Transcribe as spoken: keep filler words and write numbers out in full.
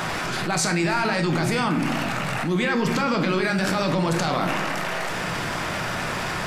la sanidad, la educación. Me hubiera gustado que lo hubieran dejado como estaba.